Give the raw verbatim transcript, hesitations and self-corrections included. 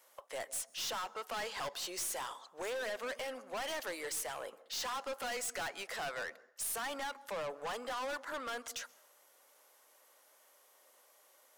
fits. Shopify helps you sell wherever and whatever you're selling. Shopify's got you covered. Sign up for a one dollar per month trial.